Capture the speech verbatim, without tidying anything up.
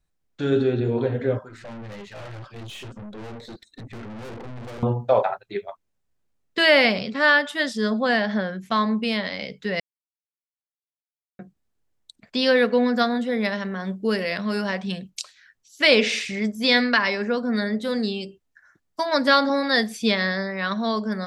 对对对，我感觉这样会方便一些，而且可以去很多自就是没有公交到达的地方。对，它确实会很方便，哎，对。第一个是公共交通确实还蛮贵的，然后又还挺费时间吧，有时候可能就你公共交通的钱，然后可能。